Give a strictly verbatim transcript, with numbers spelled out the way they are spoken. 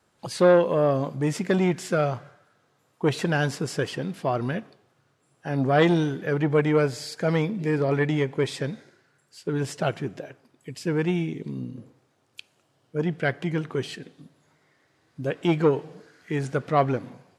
So uh, basically it's a question answer session format, and while everybody was coming, there is already a question, so we'll start with that. It's a very, um, very practical question. The ego is the problem.